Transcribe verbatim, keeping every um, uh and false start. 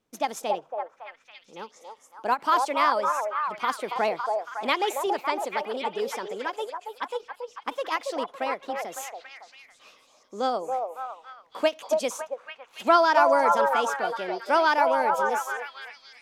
It's devastating. You know? But our posture now is the posture of prayer. And that may seem offensive, like we need to do something. You know, I think, I think, I think actually prayer keeps us low, quick to just throw out our words on Facebook and throw out our words in this